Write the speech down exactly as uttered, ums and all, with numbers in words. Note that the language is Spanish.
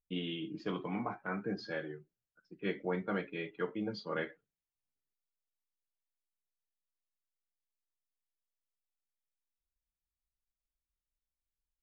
y, y se lo toman bastante en serio. Así que cuéntame qué, qué opinas sobre esto.